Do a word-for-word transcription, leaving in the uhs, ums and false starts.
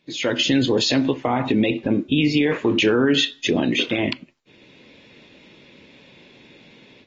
Instructions were simplified to make them easier for jurors to understand.